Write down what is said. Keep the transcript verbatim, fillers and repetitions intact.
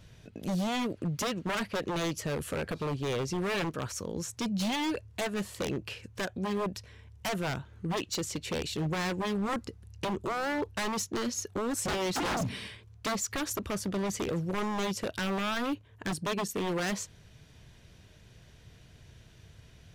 you did work at NATO for a couple of years. You were in Brussels. Did you ever think that we would ever reach a situation where we would, in all earnestness, all seriousness, discuss the possibility of one NATO ally as big as the U S